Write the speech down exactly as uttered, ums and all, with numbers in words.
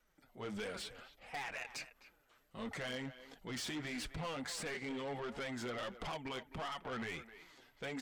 with this. Had it. Okay? We see these punks taking over things that are public property. Things